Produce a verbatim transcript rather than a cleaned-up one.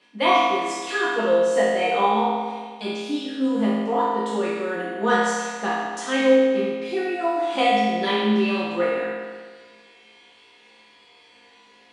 "That is capital," said they all, and he who had bought the toy bird at once got the title Imperial Head Nightingale Bringer.